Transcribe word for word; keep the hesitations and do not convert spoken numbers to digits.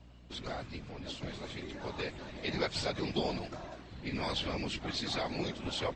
Os carros têm condições da gente poder, ele vai precisar de um dono e nós vamos precisar muito do seu